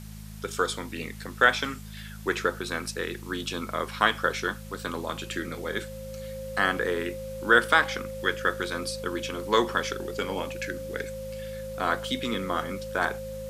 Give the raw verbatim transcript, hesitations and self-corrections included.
The first one being compression, which represents a region of high pressure within a longitudinal wave, and a rarefaction, which represents a region of low pressure within a longitudinal wave. Uh, keeping in mind that